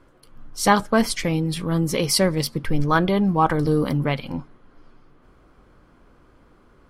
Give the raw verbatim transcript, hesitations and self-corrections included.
South West Trains runs a service between London, Waterloo and Reading.